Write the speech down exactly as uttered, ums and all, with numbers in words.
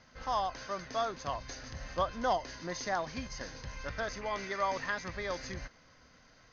apart from Botox, but not Michelle Heaton. The thirty-one-year-old has revealed to